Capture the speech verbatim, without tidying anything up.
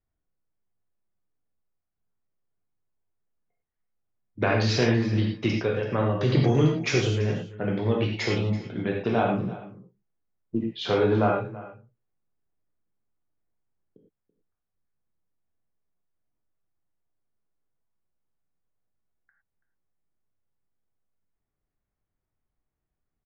Bence senin bir dikkat etmen lazım. Peki bunun çözümünü, hani buna bir çözüm ürettiler mi? Söylediler mi?